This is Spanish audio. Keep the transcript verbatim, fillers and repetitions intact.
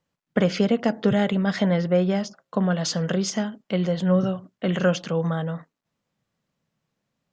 Prefiere capturar imágenes bellas como la sonrisa, el desnudo, el rostro humano.